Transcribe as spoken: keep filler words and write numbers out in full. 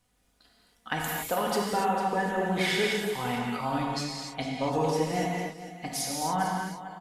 I thought about whether we should find coins and bubbles in it, and so on.